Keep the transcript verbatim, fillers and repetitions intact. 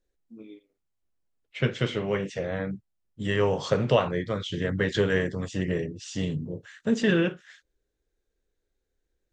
嗯，确确实，我以前也有很短的一段时间被这类东西给吸引过，但其实